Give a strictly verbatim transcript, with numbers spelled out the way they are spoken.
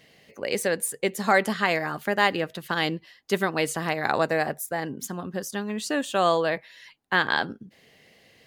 So it's it's hard to hire out for that. You have to find different ways to hire out, whether that's then someone posting on your social or um,